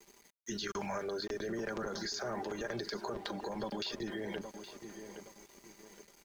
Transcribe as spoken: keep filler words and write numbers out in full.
igihe umuhanuzi yeremiya yaguraga isambu yanditse ko tugomba gushyira ibintu